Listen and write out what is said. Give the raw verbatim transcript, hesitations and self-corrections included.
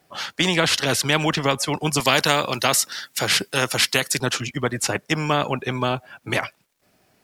weniger Stress, mehr Motivation und so weiter. Und das vers- äh, verstärkt sich natürlich über die Zeit immer und immer mehr.